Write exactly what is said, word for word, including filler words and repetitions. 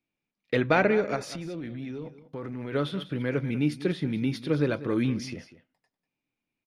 El barrio ha sido vivido por numerosos primeros ministros y ministros de la provincia.